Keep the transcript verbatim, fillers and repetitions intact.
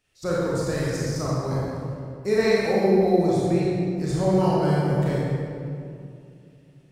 circumstances somewhere. It ain't, oh, woe is me. It's hold on, man. Okay.